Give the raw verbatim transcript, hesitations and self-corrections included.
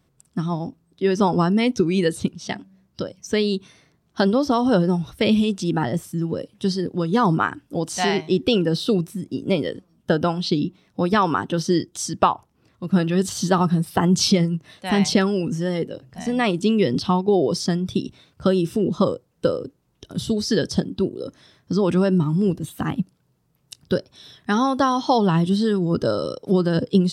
然后有一种完美主义的倾向。对，所以很多时候会有一种非黑即白的思维，就是我要嘛我吃一定的数字以内的的东西，我要嘛就是吃爆，我可能就会吃到可能三千三千五之类的，可是那已经远超过我身体可以负荷的、呃、舒适的程度了，可是我就会盲目的塞。对，然后到后来就是我的我的饮